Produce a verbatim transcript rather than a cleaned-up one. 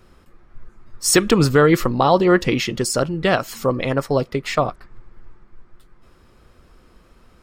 Symptoms vary from mild irritation to sudden death from anaphylactic shock.